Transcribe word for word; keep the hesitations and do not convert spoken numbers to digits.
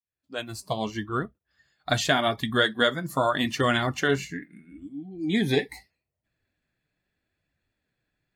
the Nostalgia Group. A shout out to Greg Revan for our intro and outro sh- music.